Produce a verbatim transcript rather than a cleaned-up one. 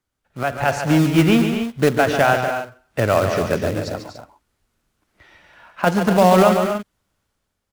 و تصمیم گیری به بشر ارائه شده در این زمان. حضرت بهاءالله